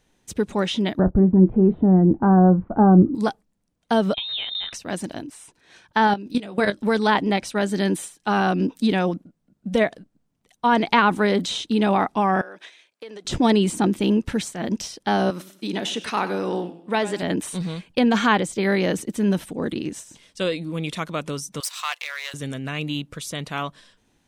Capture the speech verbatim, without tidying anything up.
disproportionate representation of um, of Latinx residents. Um, you know, where where Latinx residents, um, you know, they're on average, you know, are are in the twenty something percent of, you know, Chicago residents. Mm-hmm. In the hottest areas, it's in the forties. So when you talk about those those hot areas in the ninety percentile,